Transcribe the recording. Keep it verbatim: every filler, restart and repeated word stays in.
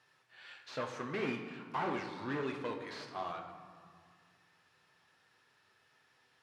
So for me, I was really focused on